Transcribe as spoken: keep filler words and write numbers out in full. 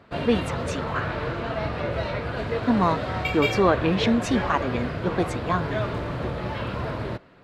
未曾计划。那么，有做人生计划的人又会怎样呢？